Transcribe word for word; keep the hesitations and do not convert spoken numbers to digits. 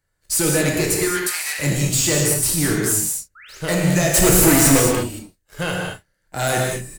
so that it gets irritated and he sheds tears. And that's what frees Loki. Uh,